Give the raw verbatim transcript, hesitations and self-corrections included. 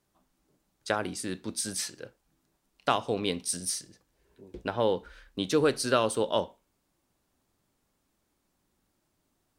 家里是不支持的，到后面支持，然后你就会知道说，哦，